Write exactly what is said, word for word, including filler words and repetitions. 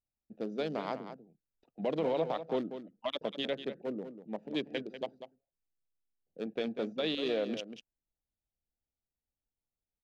انت ازاي معادهم؟ برضه الغلط على الكل، الغلط هتيجي راشد كله المفروض يتحبس. صح. انت انت ازاي مش